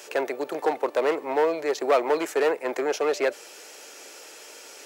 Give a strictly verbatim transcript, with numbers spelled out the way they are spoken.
que han tingut un comportament molt desigual, molt diferent entre unes zones i altres.